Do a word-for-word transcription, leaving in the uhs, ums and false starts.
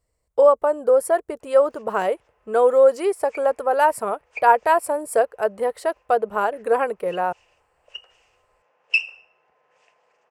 ओ अपन दोसर पितियौत भाई नौरोजी सकलतवलासँ टाटा संसक अध्यक्षक पदभार ग्रहण कयलाह।